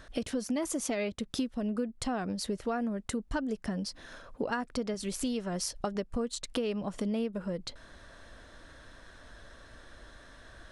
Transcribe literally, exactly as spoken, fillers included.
It was necessary to keep on good terms with one or two publicans who acted as receivers of the poached game of the neighborhood.